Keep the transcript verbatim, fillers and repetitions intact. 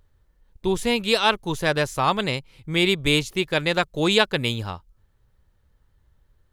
तुसें गी हर कुसै दे सामनै मेरी बेजती करने दा कोई हक्क नेईं हा।